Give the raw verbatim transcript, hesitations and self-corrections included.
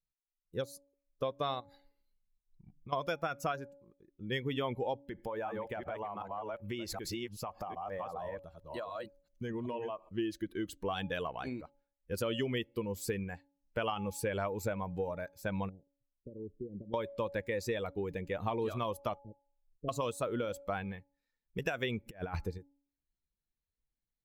jos tota, no otetaan, että saisit niin kuin jonkun oppipojan, mikä pelaamaan viisikymmentä sata niin kuin nolla viisikymmentäyksi blindeilla vaikka. Mm. Ja se on jumittunut sinne, pelannut siellä useamman vuoden, semmoinen peruspientä voittoa tekee siellä kuitenkin, haluaisi nousta tasoissa ylöspäin, niin mitä vinkkejä lähtisit